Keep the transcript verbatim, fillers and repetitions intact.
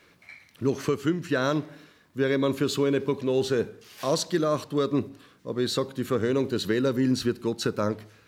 Noch vor fünf Jahren wäre man für so eine Prognose ausgelacht worden. Aber ich sage, die Verhöhnung des Wählerwillens wird Gott sei Dank